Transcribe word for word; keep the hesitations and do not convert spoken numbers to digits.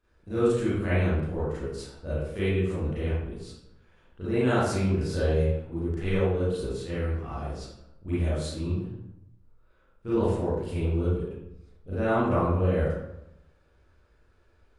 Those two crayon portraits that had faded from the dampness, do they not seem to say, with their pale lips and staring eyes, "We have seen"? Villefort became livid. Madame Danglars